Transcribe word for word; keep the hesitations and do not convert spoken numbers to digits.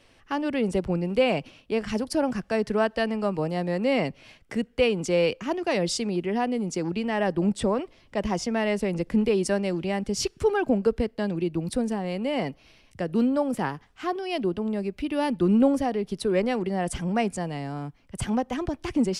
한우를 이제 보는데 얘가 가족처럼 가까이 들어왔다는 건 뭐냐면은 그때 이제 한우가 열심히 일을 하는 이제 우리나라 농촌, 그러니까 다시 말해서 이제 근대 이전에 우리한테 식품을 공급했던 우리 농촌 사회는 그러니까 논농사, 한우의 노동력이 필요한 논농사를 기초, 왜냐하면 우리나라 장마 있잖아요. 그러니까 장마 때 한 번 딱 이제